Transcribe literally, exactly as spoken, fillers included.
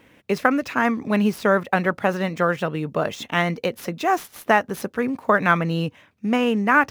is from the time when he served under President George W. Bush, and it suggests that the Supreme Court nominee may not